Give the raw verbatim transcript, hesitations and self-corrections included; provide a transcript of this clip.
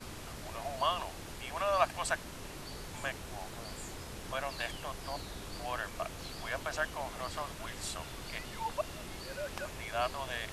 Uno es humano. Y una de las cosas que me equivoqué fueron de estos dos quarterbacks. Voy a empezar con Russell Wilson, que es candidato de